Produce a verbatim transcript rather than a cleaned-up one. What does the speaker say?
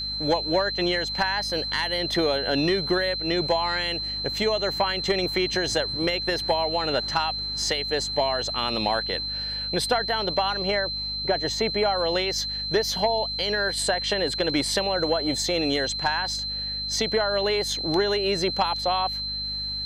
what worked in years past and add into a, a new grip, new bar end, a few other fine-tuning features that make this bar one of the top safest bars on the market. I'm going to start down the bottom here. You've got your C P R release. This whole inner section is going to be similar to what you've seen in years past. C P R release, really easy, pops off.